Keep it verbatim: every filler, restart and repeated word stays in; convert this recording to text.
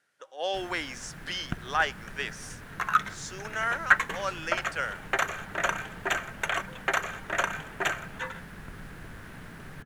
Always be like this. Sooner or later,